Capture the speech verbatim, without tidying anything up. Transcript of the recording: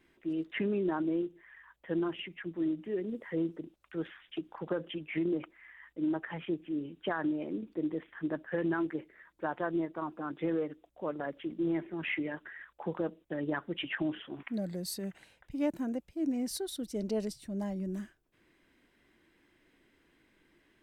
이 주민남의 전화식 충분히도 아니 다이도 고급지 주네 마카시지 자네 근데 산다 편한게 라자네 당당 제외 콜라지 니에선슈야 고급 야구지 총수 너르스 피게 탄데 피네 수수 젠데르스 추나유나